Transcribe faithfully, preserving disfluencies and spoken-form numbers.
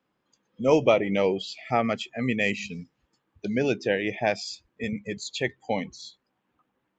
Nobody knows how much ammunition the military has in its checkpoints.